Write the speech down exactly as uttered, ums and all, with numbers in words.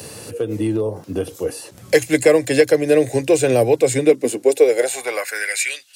defendido después. Explicaron que ya caminaron juntos en la votación del presupuesto de egresos de la Federación,